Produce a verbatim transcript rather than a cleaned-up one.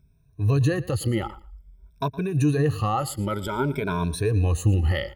وجہ تسمیہ: اپنے جزء خاص مرجان کے نام سے موسوم ہے۔